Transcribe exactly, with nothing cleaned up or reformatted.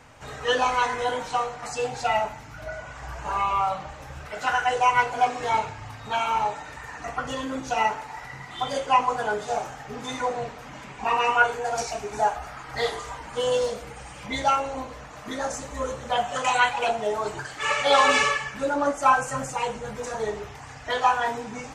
Kailangan meron siyang pasensya uh, at saka kailangan alam niya na kapag ginanon siya, mag-reklamo na lang siya. Hindi yung mamamarin na lang siya bigla. Eh, eh bilang, bilang security guard, kailangan alam niya yun. Ngayon, doon naman sa isang side na doon na rin, kailangan hindi